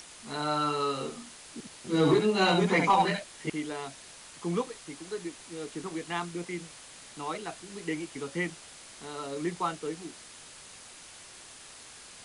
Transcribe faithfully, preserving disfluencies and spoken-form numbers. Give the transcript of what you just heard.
uh, Nguyễn uh, Nguyễn Thành Phong đấy thì là cùng lúc ấy, thì cũng đã được uh, truyền thông Việt Nam đưa tin nói là cũng bị đề nghị kỷ luật thêm uh, liên quan tới vụ